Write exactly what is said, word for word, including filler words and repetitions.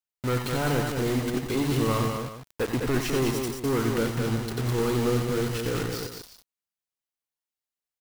Mercator claimed to Angela that he purchased Ford weapons and Roy military shares.